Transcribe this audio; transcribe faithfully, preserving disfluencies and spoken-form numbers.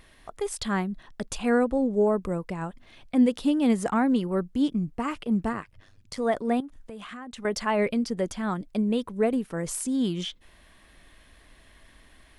This time, a terrible war broke out, and the king and his army were beaten back and back, till at length they had to retire into the town and make ready for a siege.